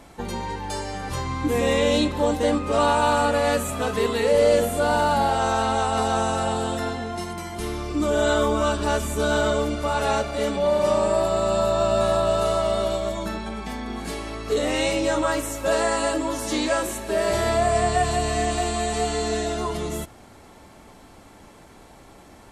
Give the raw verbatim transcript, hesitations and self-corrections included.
Vem contemplar esta beleza, não há razão para temor. Tenha mais fé nos dias teus.